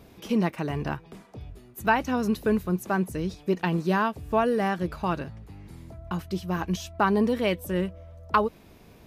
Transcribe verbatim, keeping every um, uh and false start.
Kinderkalender. zweitausendfünfundzwanzig wird ein Jahr voller Rekorde. Auf dich warten spannende Rätsel,